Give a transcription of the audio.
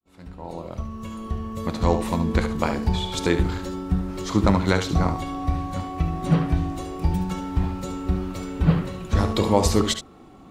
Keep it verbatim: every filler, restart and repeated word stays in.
Vind ik al uh, met hulp van hem dichterbij. Het is stevig. Het is goed naar me geluisterd. Ja. Ja. Ja, toch wel een stuk.